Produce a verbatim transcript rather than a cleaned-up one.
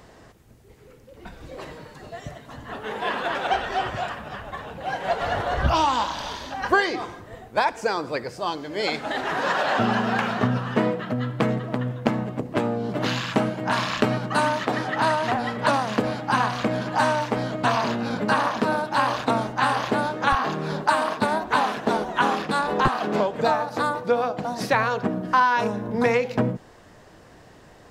Ah, free! That sounds like a song to me. That's the sound I make.